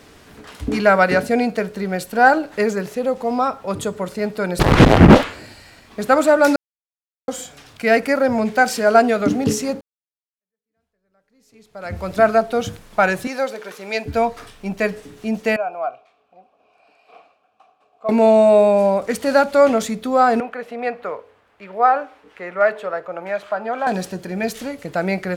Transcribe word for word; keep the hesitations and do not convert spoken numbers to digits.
y la variación intertrimestral es del cero coma ocho por ciento en este periodo. Estamos hablando de que hay que remontarse al año dos mil siete de la crisis para encontrar datos parecidos de crecimiento inter, interanual. Como este dato nos sitúa en un crecimiento igual que lo ha hecho la economía española en este trimestre, que también crece